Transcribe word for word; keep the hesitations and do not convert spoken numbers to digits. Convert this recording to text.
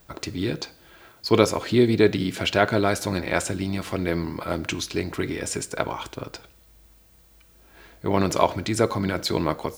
aktiviert, sodass auch hier wieder die Verstärkerleistung in erster Linie von dem ähm, Juiced Link Trigger Assist erbracht wird. Wir wollen uns auch mit dieser Kombination mal kurz